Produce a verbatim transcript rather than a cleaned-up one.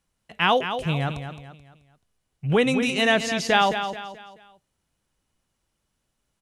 out, out camp, camp, winning, winning the, the N F C South, South